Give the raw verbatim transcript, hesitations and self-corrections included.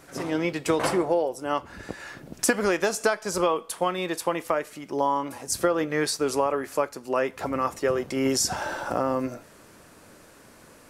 So you'll need to drill two holes. Now, typically this duct is about twenty to twenty-five feet long. It's fairly new, so there's a lot of reflective light coming off the L E Ds. Um,